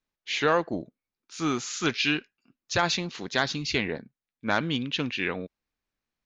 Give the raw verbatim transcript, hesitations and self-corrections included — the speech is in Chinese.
徐尔谷，字四之，嘉兴府嘉兴县人，南明政治人物。